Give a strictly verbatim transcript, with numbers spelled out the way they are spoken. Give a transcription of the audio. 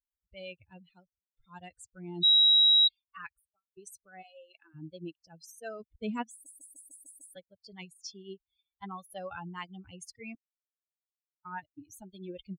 big um, health products brand, Axe body spray. Um, they make Dove soap. They have like Lipton iced tea and also uh, Magnum ice cream. Not something you would consider